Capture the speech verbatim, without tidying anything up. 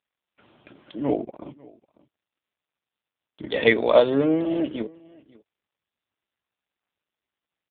No, ya igual, igual